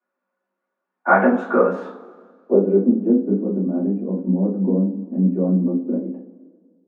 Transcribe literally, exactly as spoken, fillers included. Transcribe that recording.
Adam's Curse was written just before the marriage of Mort Gonne and John McBride.